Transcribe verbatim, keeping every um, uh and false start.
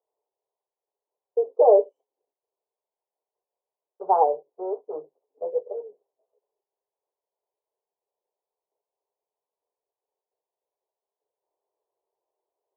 Esquece. Vai. Uhum. Exatamente.